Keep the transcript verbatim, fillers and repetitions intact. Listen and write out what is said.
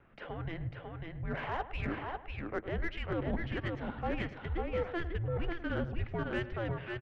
Tone in, tone in. We're happier, happier. Our energy level is at its highest. And this has been weeks of us before bedtime.